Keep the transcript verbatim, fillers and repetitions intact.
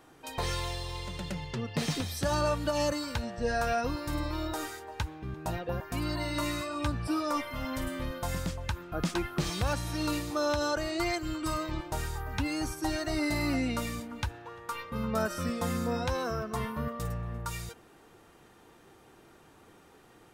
Ku titip salam dari jauh, nada ini untukmu. Hatiku masih merindu di sini, masih menunggu.